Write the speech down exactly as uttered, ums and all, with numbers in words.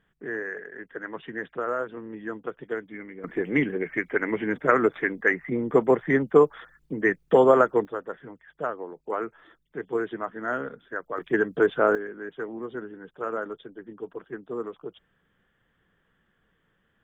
eh, tenemos siniestradas un millón, prácticamente un millón cien mil, es decir, tenemos siniestrado el ochenta y cinco por ciento de toda la contratación que está, con lo cual te puedes imaginar, si a cualquier empresa de, de seguros se le siniestrara el ochenta y cinco por ciento de los coches.